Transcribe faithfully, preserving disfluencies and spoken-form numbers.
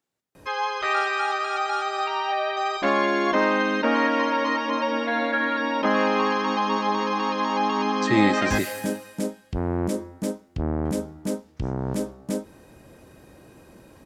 Sí, sí, sí.